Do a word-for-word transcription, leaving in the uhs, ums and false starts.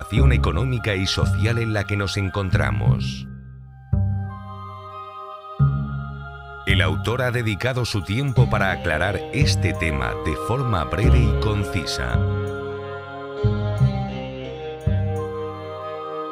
situación económica y social en la que nos encontramos. El autor ha dedicado su tiempo para aclarar este tema de forma breve y concisa.